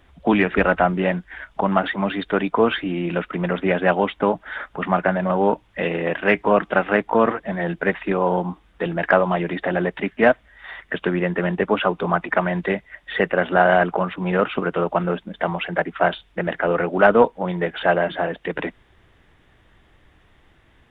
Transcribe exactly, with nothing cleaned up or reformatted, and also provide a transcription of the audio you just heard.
Julio cierra también con máximos históricos y los primeros días de agosto pues marcan de nuevo eh, récord tras récord en el precio del mercado mayorista de la electricidad, que esto evidentemente pues automáticamente se traslada al consumidor, sobre todo cuando estamos en tarifas de mercado regulado o indexadas a este precio.